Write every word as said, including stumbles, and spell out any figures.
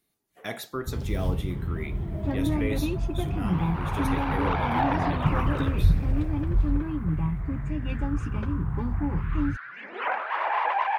Experts of geology agree. Yesterday's tsunami was just a herald of the apocalypse.